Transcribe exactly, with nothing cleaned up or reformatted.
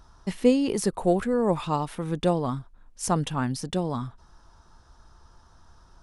The fee is a quarter or half of a dollar, sometimes a dollar.